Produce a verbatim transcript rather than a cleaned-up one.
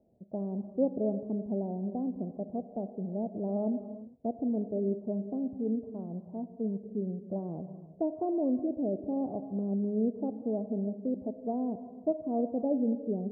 การรวบรวมคำแถลงด้านผลกระทบต่อสิ่งแวดล้อมรัฐมนตรีโครงสร้างพื้นฐานแคทรีนคิงกล่าวจากข้อมูลที่เผยแพร่ออกมานี้ครอบครัวเฮนเนสซี่พบว่าพวกเขาจะได้ยินเสียง